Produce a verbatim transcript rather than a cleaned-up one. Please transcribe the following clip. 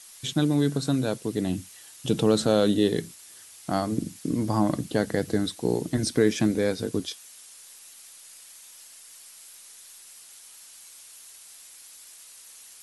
National movie पसंद है आपको कि नहीं? जो थोड़ा सा ये आम, भाव क्या कहते हैं उसको, इंस्पिरेशन दे ऐसा कुछ।